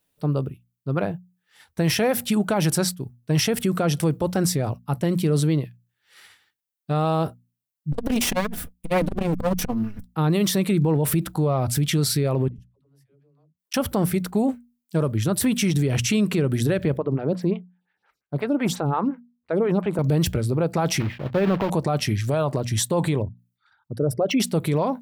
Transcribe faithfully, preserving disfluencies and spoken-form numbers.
Tom dobrý. Dobre? Ten šéf ti ukáže cestu. Ten šéf ti ukáže tvoj potenciál a ten ti rozvinie. Uh, dobrý šéf je aj dobrým koučom. A neviem, či niekedy bol vo fitku a cvičil si, alebo čo v tom fitku robíš? No cvičíš, dvíjaš činky, robíš drepy a podobné veci. A keď robíš sám, tak robíš napríklad bench press. Dobre, tlačíš. A to je jedno, koľko tlačíš. Veľa tlačíš, sto kilogramov. A teraz tlačíš sto kilogramov